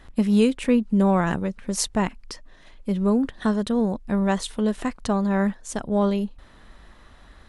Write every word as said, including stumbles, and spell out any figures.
If you treat Nora with respect, it won't have at all a restful effect on her, said Wally.